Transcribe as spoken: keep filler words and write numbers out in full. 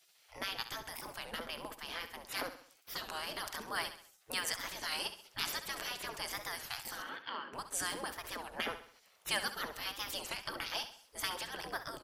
nay đã tăng từ không phẩy năm đến một phẩy hai phần trăm so với đầu tháng mười. Nhiều dự án thuế lãi suất cho vay trong thời gian tới sẽ có ở mức dưới mười phần trăm một năm, trừ các khoản vay theo chính sách ưu đãi dành cho các lĩnh vực ưu